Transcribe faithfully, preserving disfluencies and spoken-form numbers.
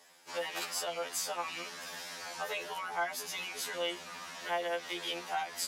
So it's, um, I think Laura Harris's innings really made a big impact.